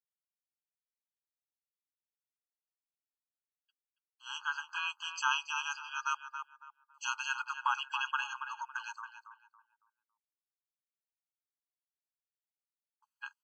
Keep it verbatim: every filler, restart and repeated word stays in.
यही कह सकते हैं कि चाय की वजह से ज्यादा ज्यादा ज्यादा तो पानी पीना पड़ेगा हम लोगों को पहले तो।